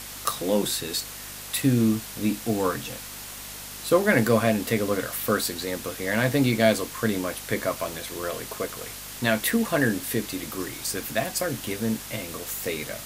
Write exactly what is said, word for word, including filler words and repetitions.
closest to the origin. So we're going to go ahead and take a look at our first example here, and I think you guys will pretty much pick up on this really quickly. Now two hundred fifty degrees, if that's our given angle theta,